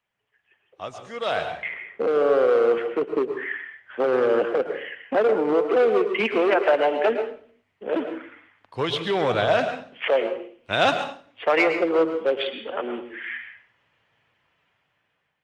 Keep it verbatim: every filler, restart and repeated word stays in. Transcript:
हंस क्यों रहा है? अरे वो तो ठीक हो जाता है अंकल। खुश क्यों हो रहा है? सॉरी सॉरी अंकल, वो